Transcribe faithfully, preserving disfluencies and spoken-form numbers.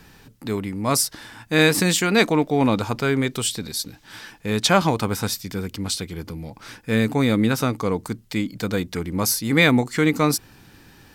ております。えー、先週はねこのコーナーで旗夢としてですね、えー、チャーハンを食べさせていただきましたけれども、えー、今夜は皆さんから送っていただいております夢や目標に関する